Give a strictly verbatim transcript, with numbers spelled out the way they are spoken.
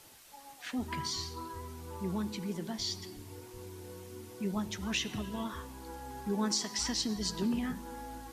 Focus. You want to be the best. You want to worship Allah. You want success in this dunya.